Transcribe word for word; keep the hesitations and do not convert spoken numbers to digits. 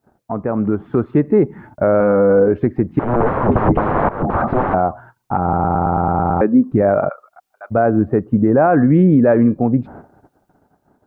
en termes de société. Euh, je sais que c'est Thierry à, à, qui a à la base de cette idée-là. Lui, il a une conviction